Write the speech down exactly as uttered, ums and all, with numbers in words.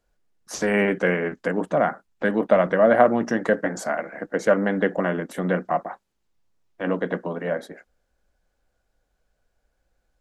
Sí, te, te gustará, te gustará, te va a dejar mucho en qué pensar, especialmente con la elección del Papa, es lo que te podría decir.